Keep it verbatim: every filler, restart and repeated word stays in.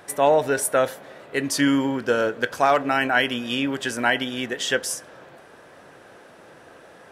All of this stuff into the, the Cloud nine I D E, which is an I D E that ships